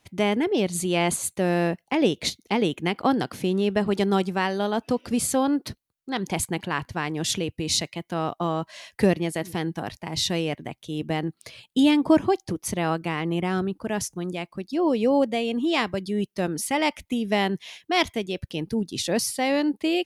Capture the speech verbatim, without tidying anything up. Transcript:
de nem érzi ezt elég, elégnek annak fényébe, hogy a nagyvállalatok viszont nem tesznek látványos lépéseket a, a környezet fenntartása érdekében. Ilyenkor hogy tudsz reagálni rá, amikor azt mondják, hogy jó, jó, de én hiába gyűjtöm szelektíven, mert egyébként úgyis összeönték,